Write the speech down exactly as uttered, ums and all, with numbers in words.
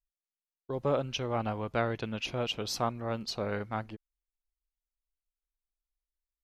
Robert and Joanna were buried in the church of San Lorenzo Maggiore.